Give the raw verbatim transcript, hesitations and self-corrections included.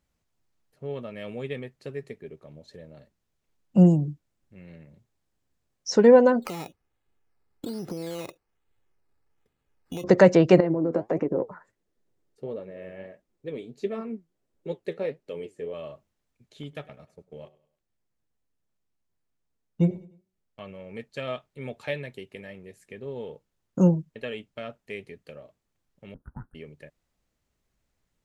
そうだね、思い出めっちゃ出てくるかもしれない。うん。うん。それはなんか、いいね。持って帰っちゃいけないものだったけど。そうだね。でも一番持って帰ったお店は、聞いたかな、そこは。え、あの、めっちゃもう帰んなきゃいけないんですけど、うん。メダルいっぱいあってって言ったら、思っていいよみたい